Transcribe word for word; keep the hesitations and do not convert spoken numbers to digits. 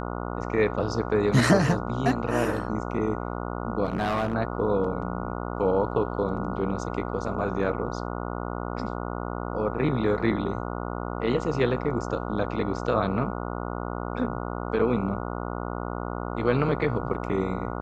Es que de paso se pedía unas cosas bien raras. Es que guanábana con coco, con yo no sé qué cosa más de arroz. Horrible, horrible. Ella se hacía la que gusta, la que le gustaba, ¿no? Pero uy, no. Igual no me quejo porque